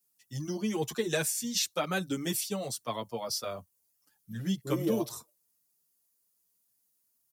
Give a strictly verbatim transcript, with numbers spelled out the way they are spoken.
il nourrit, en tout cas, il affiche pas mal de méfiance par rapport à ça. Lui comme oui, d'autres.